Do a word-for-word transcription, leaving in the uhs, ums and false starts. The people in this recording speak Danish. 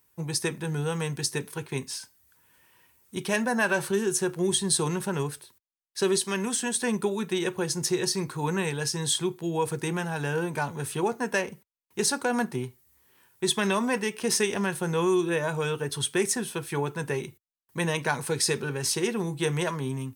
nogle bestemte møder med en bestemt frekvens. I Kanban er der frihed til at bruge sin sunde fornuft. Så hvis man nu synes, det er en god idé at præsentere sin kunde eller sin slutbruger for det, man har lavet en gang hver fjortende dag, ja, så gør man det. Hvis man omvendt ikke kan se, at man får noget ud af at holde retrospektivt for fjortende dag, men at engang for eksempel hver sjette uge giver mere mening,